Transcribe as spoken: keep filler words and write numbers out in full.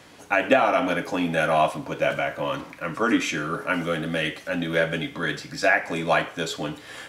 I doubt I'm going to clean that off and put that back on. I'm pretty sure I'm going to make a new ebony bridge exactly like this one.